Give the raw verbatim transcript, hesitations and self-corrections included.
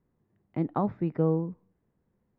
And off we go.